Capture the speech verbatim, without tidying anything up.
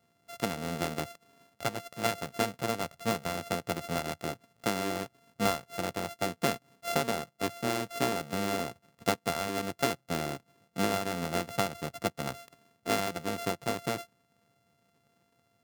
好きな人間です。株式会社セントロガスの代表取締役という、まあ、仕事をしていて、ちょうど エスエイチオーディーオー ドットアイエムケー っていう ユーアールエル のウェブサービスを作ってます。エーアイ で文章を構成